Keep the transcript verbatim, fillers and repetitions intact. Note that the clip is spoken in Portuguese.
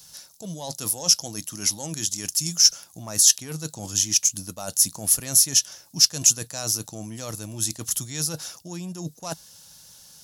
Como o Alta Voz, com leituras longas de artigos, o Mais Esquerda, com registros de debates e conferências, os Cantos da Casa, com o melhor da música portuguesa, ou ainda o quatro...